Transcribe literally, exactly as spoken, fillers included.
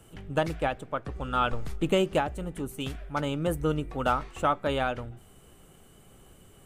దాన్ని క్యాచ్ పట్టుకున్నాడు. ఇక ఈ క్యాచ్ను చూసి మన ఎంఎస్ ధోని కూడా షాక్ అయ్యాడు.